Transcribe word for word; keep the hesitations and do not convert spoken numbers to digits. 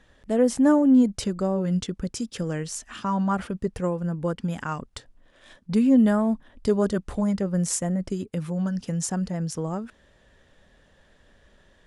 There is no need to go into particulars how Marfa Petrovna bought me out. Do you know to what a point of insanity a woman can sometimes love?